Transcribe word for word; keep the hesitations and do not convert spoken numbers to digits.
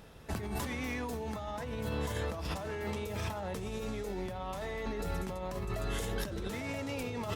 لكن فيه ومعين راح ارمي حنيني ويا عيني دمعي خليني